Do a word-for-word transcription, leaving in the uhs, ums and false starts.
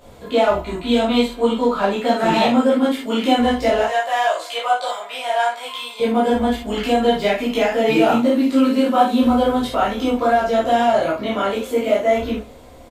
तो क्या हो, क्योंकि हमें इस पुल को खाली करना है। ये मगरमच्छ पुल के अंदर चला जाता है। उसके बाद तो हम भी हैरान थे कि ये मगरमच्छ पुल के अंदर जाके क्या करेगा। लेकिन तभी थोड़ी देर बाद ये मगरमच्छ पानी के ऊपर आ जाता है और अपने मालिक से कहता है कि